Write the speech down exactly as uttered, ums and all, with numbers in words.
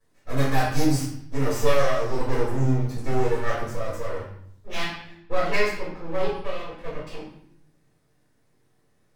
And then that gives, you know, Sarah a little bit of room to do it and reconcile Sarah. Yeah. Well, here's the great thing for the king.